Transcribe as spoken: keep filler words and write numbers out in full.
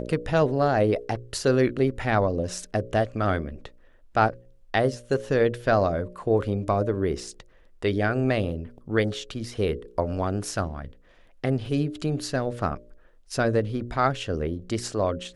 Capel lay absolutely powerless at that moment, but as the third fellow caught him by the wrist, the young man wrenched his head on one side and heaved himself up so that he partially dislodged